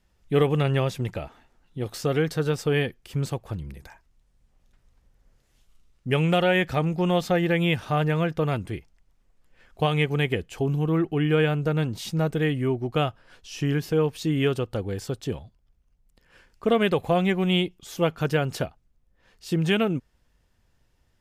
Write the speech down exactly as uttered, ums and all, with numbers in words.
여러분 안녕하십니까? 역사를 찾아서의 김석환입니다. 명나라의 감군어사 일행이 한양을 떠난 뒤 광해군에게 촌호를 올려야 한다는 신하들의 요구가 쉴 새 없이 이어졌다고 했었지요. 그럼에도 광해군이 수락하지 않자 심지어는